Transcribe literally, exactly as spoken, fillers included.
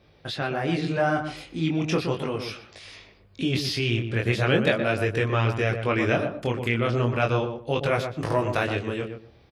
a la isla y muchos otros. Y si precisamente hablas de temas de actualidad, ¿por qué lo has nombrado otras rondalles mayor?